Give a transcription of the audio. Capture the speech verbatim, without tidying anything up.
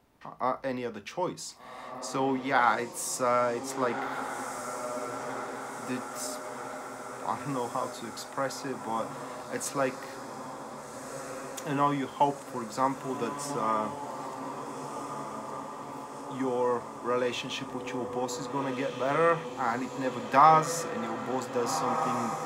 uh, any other choice. So yeah, it's uh, it's like it's, I don't know how to express it, but it's like, you know, you hope, for example, that uh, your relationship with your boss is gonna get better, and it never does, and your boss does something